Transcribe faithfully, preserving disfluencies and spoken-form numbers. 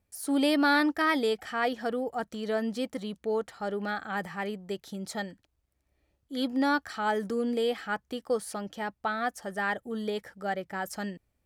सुलेमानका लेखाइहरू अतिरञ्जित रिपोर्टहरूमा आधारित देखिन्छन्, इब्न खाल्दुनले हात्तीको सङ्ख्या पाँच हजार उल्लेख गरेका छन्।